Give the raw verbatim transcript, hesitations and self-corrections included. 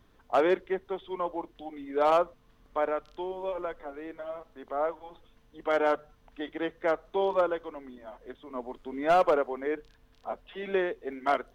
a ver que esto es una oportunidad para toda la cadena de pagos y para que crezca toda la economía. Es una oportunidad para poner a Chile en marcha.